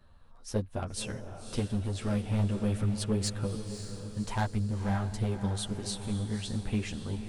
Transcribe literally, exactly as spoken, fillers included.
said Vavasor, taking his right hand away from his waistcoat and tapping the round tables with his fingers impatiently.